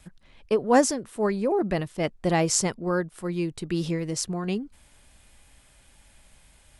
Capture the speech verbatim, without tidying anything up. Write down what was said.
It wasn't for your benefit that I sent word for you to be here this morning.